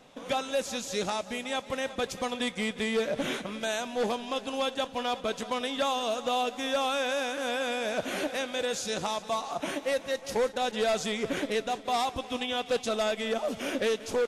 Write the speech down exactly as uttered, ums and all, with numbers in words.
गल इस सिहाबी ने अपने बचपन की की है। मैं मुहम्मद नूं अज अपना बचपन याद आ गया है। ए मेरे सिहाबा, ए ते छोटा जिहा सी, एदा बाप दुनिया तो चला गया, ए